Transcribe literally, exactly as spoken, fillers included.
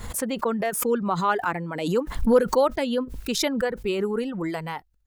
வசதி கொண்ட ஃபூல் மஹால் அரண்மனையும் ஒரு கோட்டையும் கிஷன்கர் பேரூரில் உள்ளன.